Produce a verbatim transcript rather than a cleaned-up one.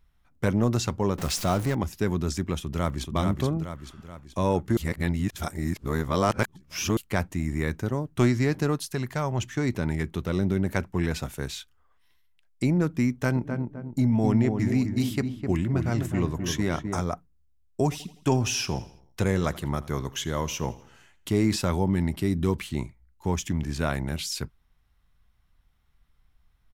περνώντας από όλα τα στάδια, μαθητεύοντας δίπλα στον Τράβις Μπάντον, ο οποίος το έβαλα σου κάτι ιδιαίτερο. Το ιδιαίτερο της τελικά όμως ποιο ήταν, γιατί το ταλέντο είναι κάτι πολύ ασαφές. Είναι ότι ήταν, ήταν η μόνη, επειδή είχε πολύ μεγάλη φιλοδοξία, αλλά όχι τόσο τρέλα και ματαιοδοξία όσο και οι εισαγόμενοι και οι ντόπιοι costume designers.